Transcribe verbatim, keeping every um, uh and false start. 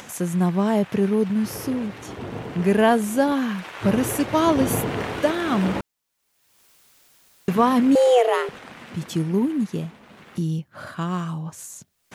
сознавая природную суть. Гроза просыпалась там. Два мира — Пятилунье и хаос.